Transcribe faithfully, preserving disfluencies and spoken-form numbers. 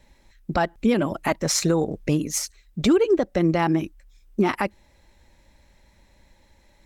but, you know, at a slow pace. During the pandemic, yeah, I